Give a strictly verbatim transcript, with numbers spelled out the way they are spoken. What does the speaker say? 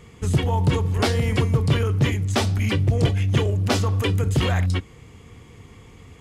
Spark the brain with the building to be born. Yo, rise up in the track.